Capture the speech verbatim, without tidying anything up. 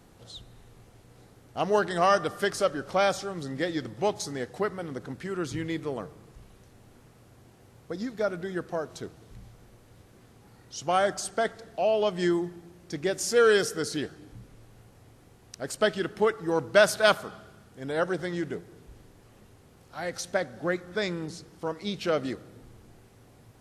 I'm working hard to fix up your classrooms and get you the books and the equipment and the computers you need to learn. But you've got to do your part too. So I expect all of you to get serious this year. I expect you to put your best effort into everything you do. I expect great things from each of you.